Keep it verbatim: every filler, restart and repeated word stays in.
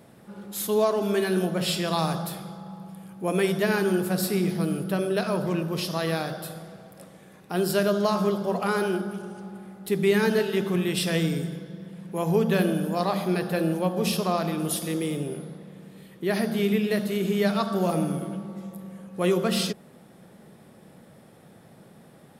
صور من المبشرات وميدان فسيح تملأه البشريات. أنزل الله القرآن تبياناً لكل شيء وهدى ورحمة وبشرى للمسلمين، يهدي للتي هي أقوم ويبشر